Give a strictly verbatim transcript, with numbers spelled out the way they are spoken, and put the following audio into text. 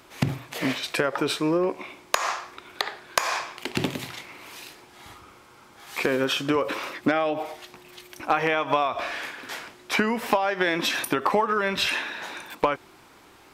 Let me just tap this a little. Okay, that should do it. Now, I have uh, two five inch, they're quarter inch by